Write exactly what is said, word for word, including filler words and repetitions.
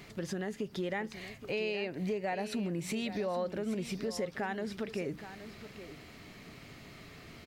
personas que quieran eh, llegar a su municipio, a otros municipios cercanos, porque